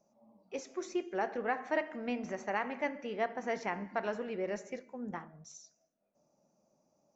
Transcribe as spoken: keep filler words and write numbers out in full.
És possible trobar fragments de ceràmica antiga passejant per les oliveres circumdants.